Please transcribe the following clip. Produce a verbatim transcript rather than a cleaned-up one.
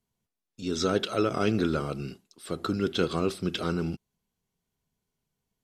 Ihr seid alle eingeladen, verkündete Ralf mit einem